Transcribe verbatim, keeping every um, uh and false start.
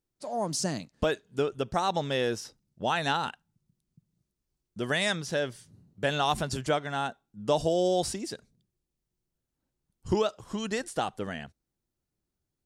That's all I'm saying. But the the problem is, why not? The Rams have been an offensive juggernaut the whole season. Who who did stop the Rams?